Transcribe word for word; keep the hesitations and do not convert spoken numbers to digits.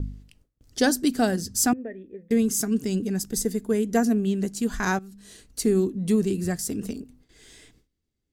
Just because somebody is doing something in a specific way doesn't mean that you have to do the exact same thing.